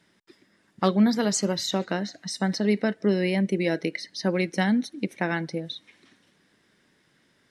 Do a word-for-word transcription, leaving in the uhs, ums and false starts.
Algunes de les seves soques es fan servir per produir antibiòtics, saboritzants i fragàncies.